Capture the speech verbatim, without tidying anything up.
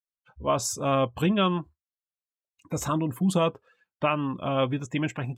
was äh, bringen, das Hand und Fuß hat, dann äh, wird es dementsprechend